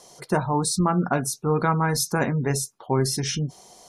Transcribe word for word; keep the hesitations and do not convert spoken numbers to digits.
Hausmann als Bürgermeister im westpreußischen